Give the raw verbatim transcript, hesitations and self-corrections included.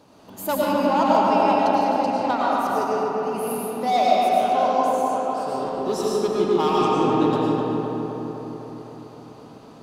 So we go all the way up to fifty pounds with these bags of clothes. So this is fifty pounds.